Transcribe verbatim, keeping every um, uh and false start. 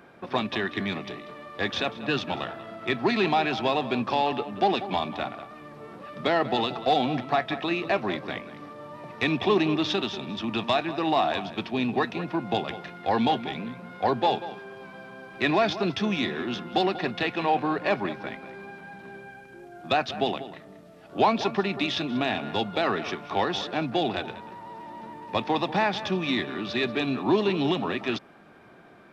the frontier community, except dismaler. It really might as well have been called Bullock, Montana. Bear Bullock owned practically everything, including the citizens who divided their lives between working for Bullock or moping or both. In less than two years, Bullock had taken over everything. That's Bullock. Once a pretty decent man, though bearish, of course, and bullheaded. But for the past two years, he had been ruling Limerick as